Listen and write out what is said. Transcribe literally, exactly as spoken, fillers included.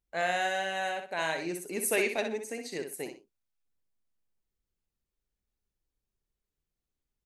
Ah, tá. Isso, isso aí faz muito sentido, sim.